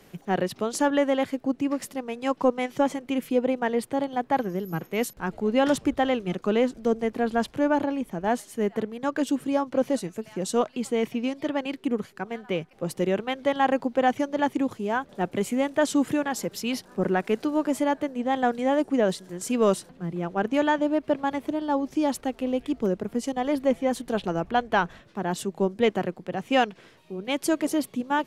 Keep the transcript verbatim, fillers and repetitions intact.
La responsable del Ejecutivo extremeño comenzó a sentir fiebre y malestar en la tarde del martes. Acudió al hospital el miércoles, donde tras las pruebas realizadas se determinó que sufría un proceso infeccioso y se decidió intervenir quirúrgicamente. Posteriormente, en la recuperación de la cirugía, la presidenta sufrió una sepsis, por la que tuvo que ser atendida en la unidad de cuidados intensivos. María Guardiola debe permanecer en la U C I hasta que el equipo de profesionales decida su traslado a planta para su completa recuperación, un hecho que se estima